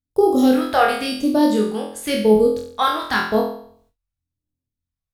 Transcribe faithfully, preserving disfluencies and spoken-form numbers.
କୁ ଘରୁ ତଡ଼ି ଦେଇଥିବା ଯୋଗୁଁ ସେ ବହୁତ ଅନୁତାପ